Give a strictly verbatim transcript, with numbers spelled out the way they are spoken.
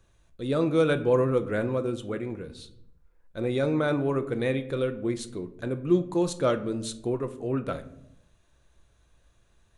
A young girl had borrowed her grandmother's wedding dress, and a young man wore a canary-colored waistcoat and a blue Coast Guardman's coat of old time.